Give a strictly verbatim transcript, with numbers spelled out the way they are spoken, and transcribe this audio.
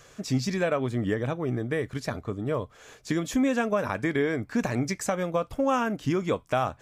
진실이다라고 지금 이야기를 하고 있는데 그렇지 않거든요. 지금 추미애 장관 아들은 그 당직 사병과 통화한 기억이 없다.